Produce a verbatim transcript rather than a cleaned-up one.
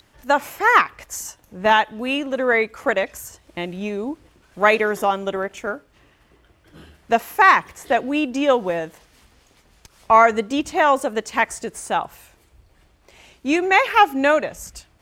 The facts that we literary critics, and you, writers on literature, the facts that we deal with are the details of the text itself. You may have noticed